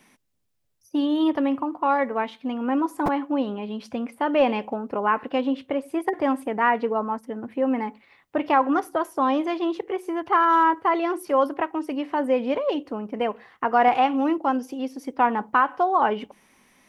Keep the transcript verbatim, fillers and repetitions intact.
Sim, eu também concordo. Acho que nenhuma emoção é ruim. A gente tem que saber, né, controlar, porque a gente precisa ter ansiedade, igual mostra no filme, né? Porque algumas situações a gente precisa estar tá, tá ali ansioso para conseguir fazer direito, entendeu? Agora, é ruim quando se- isso se torna patológico.